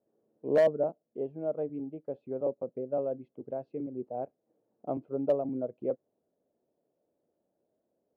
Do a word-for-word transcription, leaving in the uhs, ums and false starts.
L'obra és una reivindicació del paper de l'aristocràcia militar enfront de la monarquia parlamentar.